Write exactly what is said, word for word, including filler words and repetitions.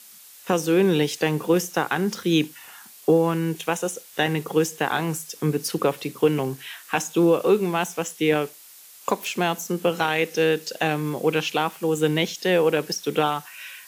persönlich dein größter Antrieb und was ist deine größte Angst in Bezug auf die Gründung? Hast du irgendwas, was dir Kopfschmerzen bereitet ähm, oder schlaflose Nächte oder bist du da